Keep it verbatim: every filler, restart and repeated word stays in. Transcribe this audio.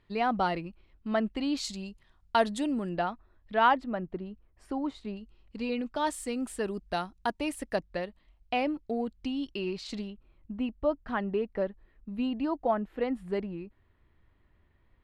ਮਾਮਲਿਆਂ ਬਾਰੇ ਮੰਤਰੀ ਸ਼੍ਰੀ ਅਰਜੁਨ ਮੁੰਡਾ, ਰਾਜ ਮੰਤਰੀ ਸੁਸ਼੍ਰੀ ਰੇਣੂਕਾ ਸਿੰਘ ਸਰੂਤਾ ਅਤੇ ਸਕੱਤਰ, ਐੱਮ ਓ ਟੀ ਏ ਸ਼੍ਰੀ ਦੀਪਕ ਖਾਂਡੇਕਰ ਵੀਡੀਓ ਕਾਨਫ਼ਰੰਸ ਜ਼ਰੀਏ